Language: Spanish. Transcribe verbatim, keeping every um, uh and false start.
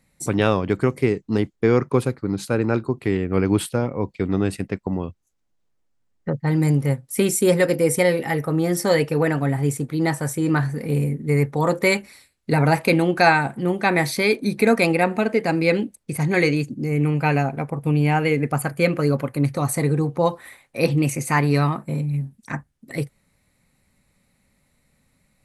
Acompañado, yo creo que no hay peor cosa que uno estar en algo que no le gusta o que uno no se siente cómodo. Totalmente. Sí, sí, es lo que te decía al, al comienzo de que, bueno, con las disciplinas así más eh, de deporte, la verdad es que nunca, nunca me hallé y creo que en gran parte también, quizás no le di eh, nunca la, la oportunidad de, de pasar tiempo, digo, porque en esto de hacer grupo es necesario eh, a-